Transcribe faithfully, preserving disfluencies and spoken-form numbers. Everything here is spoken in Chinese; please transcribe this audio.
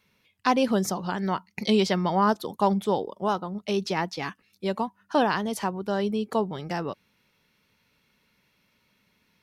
啊你分数看怎伊就先问我做工作文，我就讲 A 加加，伊就讲好啦，安尼差不多，你国文应该无。